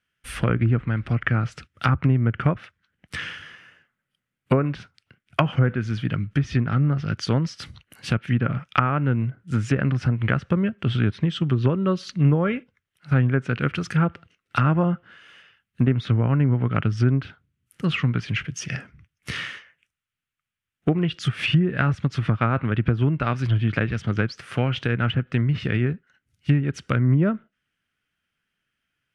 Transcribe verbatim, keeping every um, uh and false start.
Folge hier auf meinem Podcast Abnehmen mit Kopf. Und auch heute ist es wieder ein bisschen anders als sonst. Ich habe wieder A, einen sehr interessanten Gast bei mir. Das ist jetzt nicht so besonders neu. Das habe ich in letzter Zeit öfters gehabt. Aber in dem Surrounding, wo wir gerade sind, das ist schon ein bisschen speziell. Um nicht zu viel erstmal zu verraten, weil die Person darf sich natürlich gleich erstmal selbst vorstellen, aber ich habe den Michael hier jetzt bei mir.